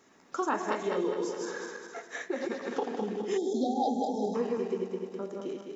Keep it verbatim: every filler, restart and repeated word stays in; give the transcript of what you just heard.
Cause I had yellows. Yeah, yeah, yeah, very irritating. I'll take it.